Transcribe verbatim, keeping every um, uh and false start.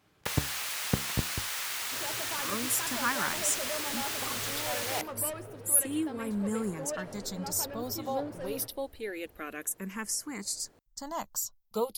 To high-rise. See why millions are ditching disposable, wasteful period products and have switched to N Y X. Go